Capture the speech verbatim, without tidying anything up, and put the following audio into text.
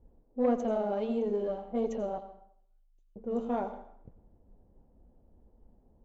what is it futuher